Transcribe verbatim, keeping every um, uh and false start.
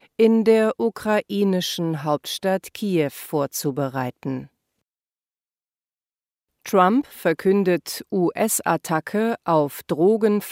in der ukrainischen Hauptstadt Kiew vorzubereiten. Trump verkündet U S-Attacke auf Drogen